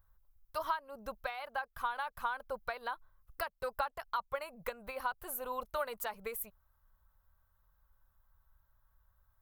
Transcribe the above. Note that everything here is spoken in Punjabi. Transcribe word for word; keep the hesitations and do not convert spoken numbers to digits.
ਤੁਹਾਨੂੰ ਦੁਪਹਿਰ ਦਾ ਖਾਣਾ ਖਾਣ ਤੋਂ ਪਹਿਲਾਂ ਘੱਟੋ ਘੱਟ ਆਪਣੇ ਗੰਦੇ ਹੱਥ ਜ਼ਰੂਰ ਧੋਣੇ ਚਾਹੀਦੇ ਸੀ